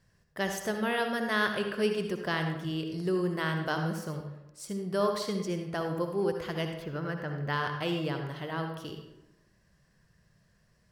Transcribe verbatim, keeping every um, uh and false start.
Customer ꯑꯃꯅ ꯑꯩꯈꯣꯏꯒꯤ ꯗꯨꯀꯥꯟꯒꯤ ꯂꯨ ꯅꯥꯟꯕ ꯑꯃꯁꯨꯡ ꯁꯤꯟꯗꯣꯛ ꯁꯤꯟꯖꯤꯟ ꯇꯧꯕꯕꯨ ꯊꯥꯒꯠꯈꯤꯕ ꯃꯇꯝꯗ ꯑꯩ ꯌꯥꯝꯅ ꯍꯔꯥꯎꯈꯤ꯫